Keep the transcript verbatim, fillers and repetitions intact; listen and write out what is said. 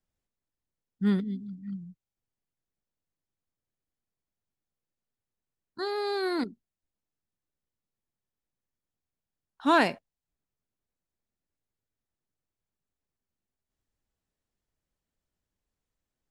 うんうんうんうん。うーん。はい。